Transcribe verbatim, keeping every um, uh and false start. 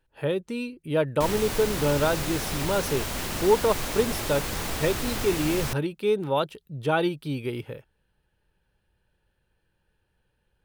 Haiti या Dominican गणराज्य सीमा से पोर्ट ऑ प्रिंस तक हैती के लिए हरिकेन वॉच जारी की गई है।